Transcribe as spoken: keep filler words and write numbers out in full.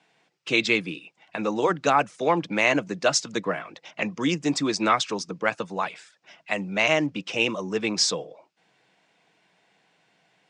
K J V, and the Lord God formed man of the dust of the ground and breathed into his nostrils the breath of life, and man became a living soul.